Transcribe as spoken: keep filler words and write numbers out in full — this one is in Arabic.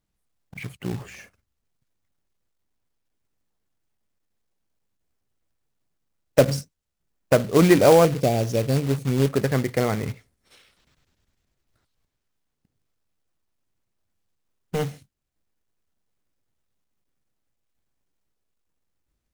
ما شفتوش. طب طب قول لي الاول بتاع ذا جانج اوف نيويورك ده كان بيتكلم عن ايه؟ هم.